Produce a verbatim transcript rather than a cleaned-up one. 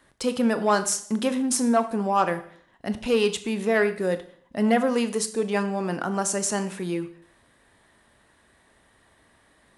Take him at once, and give him some milk and water. And, page, be very good, and never leave this good young woman unless I send for you.